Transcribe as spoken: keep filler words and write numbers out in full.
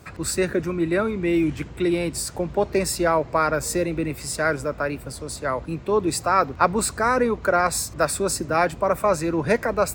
os cerca de um milhão e meio de clientes com potencial para serem beneficiários da tarifa social em todo o estado, a buscarem o C R A S da sua cidade para fazer o recadastramento